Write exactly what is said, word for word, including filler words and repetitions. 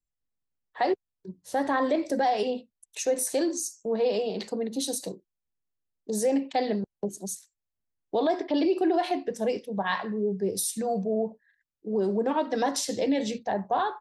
حلو. فتعلمت بقى ايه شويه سكيلز، وهي ايه الكوميونيكيشن سكيل، ازاي نتكلم مع الناس اصلا. والله تكلمي كل واحد بطريقته بعقله باسلوبه، و- ونقعد نماتش الانرجي بتاعت بعض.